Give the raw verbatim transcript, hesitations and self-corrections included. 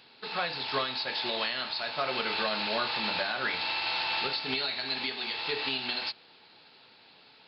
I'm surprised it's drawing such low amps. I thought it would have drawn more from the battery. Looks to me like I'm going to be able to get fifteen minutes.